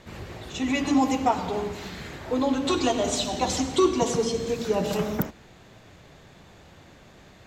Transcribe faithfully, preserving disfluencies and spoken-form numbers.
Je lui ai demandé pardon au nom de toute la nation, car c'est toute la société qui a failli.